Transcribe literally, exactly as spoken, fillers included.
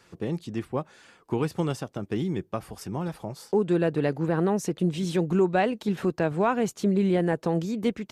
européenne qui, des fois, correspondent à certains pays, mais pas forcément à la France. Au-delà de la gouvernance, c'est une vision globale qu'il faut avoir, estime Liliana Tanguy, députée